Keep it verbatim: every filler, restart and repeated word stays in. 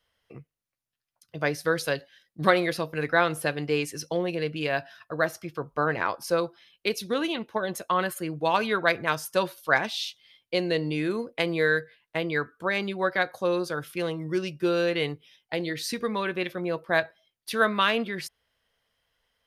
Vice versa, running yourself into the ground in seven days is only going to be a, a recipe for burnout. So it's really important to honestly, while you're right now still fresh in the new and your and your brand new workout clothes are feeling really good and and you're super motivated for meal prep, to remind yourself